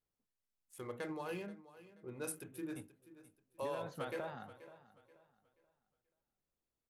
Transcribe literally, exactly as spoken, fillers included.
في مكان معين والناس تبتدي. دي اللي انا اه في مكان. سمعتها.